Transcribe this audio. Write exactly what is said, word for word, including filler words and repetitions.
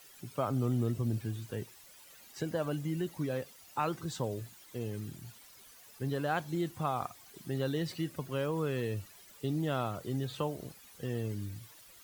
før nul nul på min fødselsdag. Selv da jeg var lille, kunne jeg aldrig sove. Øhm, men jeg lærte lige et par, men jeg læste lige et par breve, øh, inden jeg, inden jeg sov. Øhm,